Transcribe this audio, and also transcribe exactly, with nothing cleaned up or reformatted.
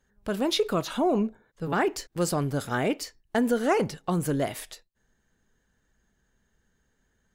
But when she got home, the white was on the right and the red on the left.